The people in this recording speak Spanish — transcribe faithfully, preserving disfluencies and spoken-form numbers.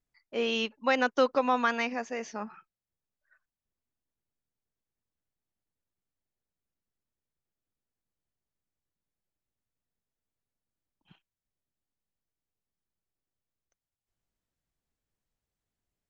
Y bueno, ¿tú cómo manejas eso?